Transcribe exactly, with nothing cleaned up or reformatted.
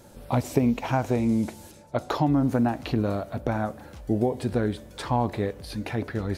I think having a common vernacular about, well, what do those targets and K P Is